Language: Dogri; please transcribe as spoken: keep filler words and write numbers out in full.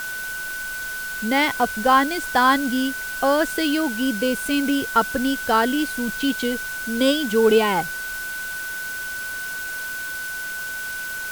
नै अफगानिस्तान गी असहयोगी देसें दी अपनी काली सूची च नेईं जोड़ेआ ऐ।